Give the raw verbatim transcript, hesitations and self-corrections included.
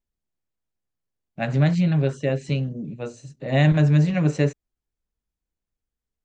Mas imagina você assim, você, é, mas imagina você